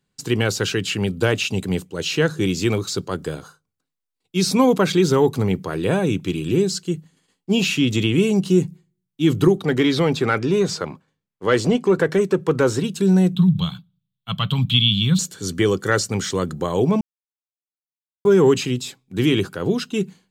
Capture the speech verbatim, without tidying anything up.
с тремя сошедшими дачниками в плащах и резиновых сапогах. И снова пошли за окнами поля и перелески, нищие деревеньки, и вдруг на горизонте над лесом возникла какая-то подозрительная труба, а потом переезд с бело-красным шлагбаумом, очередь, две легковушки